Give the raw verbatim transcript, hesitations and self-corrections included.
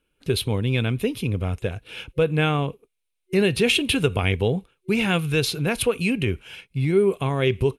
this morning, and I'm thinking about that. But now, in addition to the Bible, we have this, and that's what you do. You are a book